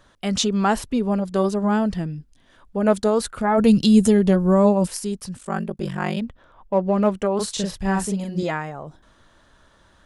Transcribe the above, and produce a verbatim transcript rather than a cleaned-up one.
and she must be one of those around him, one of those crowding either the row of seats in front or behind, or one of those just passing in the aisle.